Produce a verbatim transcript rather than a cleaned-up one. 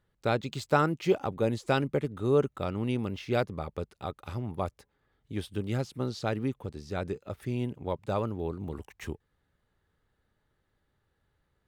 Tajikistan چھِ افغانستان پٮ۪ٹھ غٲر قونوٗنی منشیات باپتھ اکھ اہم وَتھ یُس دُنیاہَس منٛز ساروِی کھۄتہٕ زِیٛادٕ ٲفین وۄپداوَن وول مُلک چھُ۔